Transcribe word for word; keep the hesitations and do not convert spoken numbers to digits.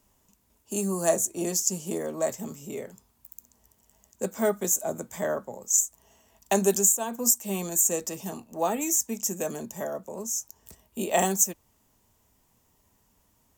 He who has ears to hear, let him hear. The purpose of the parables. And the disciples came and said to him, Why do you speak to them in parables? He answered,